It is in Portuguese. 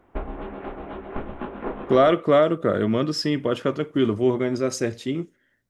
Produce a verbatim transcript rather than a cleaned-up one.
Claro, claro, cara. Eu mando sim, pode ficar tranquilo. Eu vou organizar certinho.